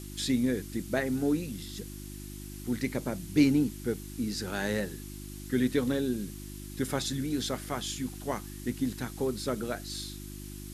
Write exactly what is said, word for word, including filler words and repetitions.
Seigneur te bay Moïse pour te capable bénir peuple Israël. Que l'Éternel te fasse luire sa face sur toi et qu'il t'accorde sa grâce.